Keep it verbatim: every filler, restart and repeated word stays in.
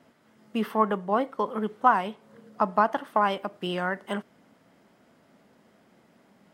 Before the boy could reply, a butterfly appeared and